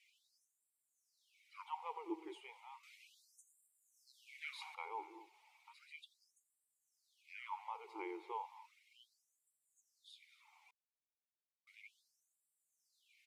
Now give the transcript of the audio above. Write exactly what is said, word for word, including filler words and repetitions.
자존감을 높일 수 있는 무엇일까요? 이 엄마들 사이에서